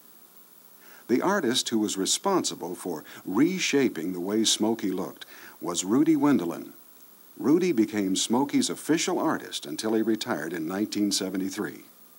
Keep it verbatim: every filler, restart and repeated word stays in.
The artist who was responsible for reshaping the way Smokey looked was Rudy Wendelin. Rudy became Smokey's official artist until he retired in nineteen seventy-three.